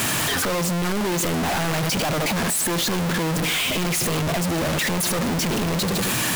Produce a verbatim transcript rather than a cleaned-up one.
So there's no reason that our life together cannot spiritually improve and expand as we are transformed into the image of